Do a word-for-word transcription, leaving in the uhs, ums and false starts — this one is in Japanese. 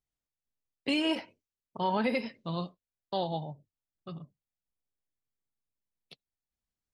ええあ、ええあ、ああ、うん